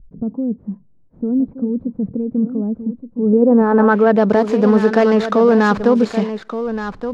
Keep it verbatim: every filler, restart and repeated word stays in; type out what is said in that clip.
Успокоиться. Сонечка учится в третьем классе. Уверена, она могла добраться до музыкальной школы на автобусе.